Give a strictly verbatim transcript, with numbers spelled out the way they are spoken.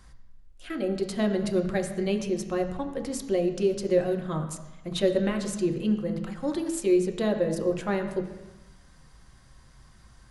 Canning determined to impress the natives by a pomp and display dear to their own hearts, and show the majesty of England by holding a series of durbos or triumphal